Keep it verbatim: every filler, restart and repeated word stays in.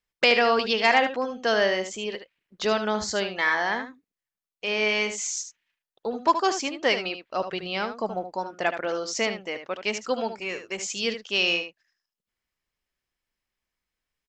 Pero llegar al punto de decir yo no soy nada es un poco, siento, en mi opinión, como contraproducente, porque es como que decir que